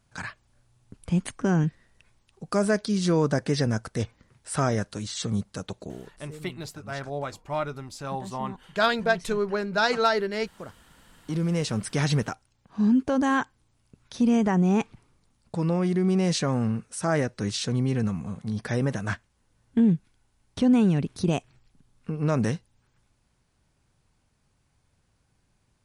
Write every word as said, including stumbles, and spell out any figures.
から。哲くん。岡崎城だけじゃなくて、サーヤと一緒に行ったとこ。And fitness that they have always prided themselves on. Going back to when they laid an egg. ほら、イルミネーションつき始めた。本当だ。綺麗だね。このイルミネーション、サーヤと一緒に見るのもにかいめだな。うん。去年より綺麗。なんで？